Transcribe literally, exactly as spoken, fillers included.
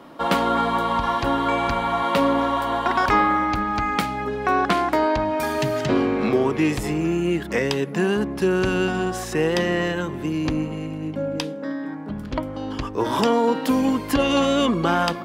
Mon désir est de te servir. Rends toute ma